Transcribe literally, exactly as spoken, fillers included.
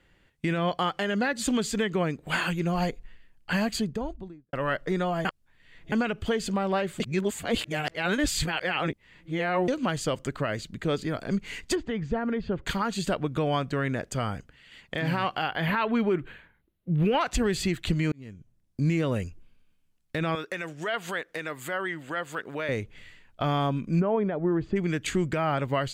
You know, uh, and imagine someone sitting there going, wow, you know, I I actually don't believe that. Or, I, you know, I, I'm at a place in my life where yeah, I'll give myself to Christ because, you know, I mean, just the examination of conscience that would go on during that time and mm-hmm. how uh, how we would want to receive communion kneeling and in, in a reverent, in a very reverent way, um, knowing that we're receiving the true God of our